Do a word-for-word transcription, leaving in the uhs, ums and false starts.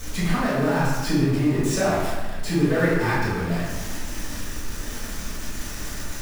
To come at last to the deed itself, to the very act of the man.